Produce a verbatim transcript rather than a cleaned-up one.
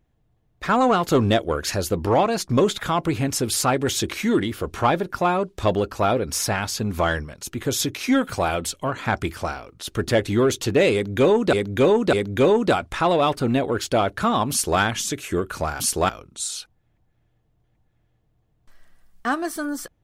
Palo Alto Networks has the broadest, most comprehensive cybersecurity for private cloud, public cloud, and SaaS environments because secure clouds are happy clouds. Protect yours today at go at go at go dot palo alto networks dot com slash secure clouds. Amazon's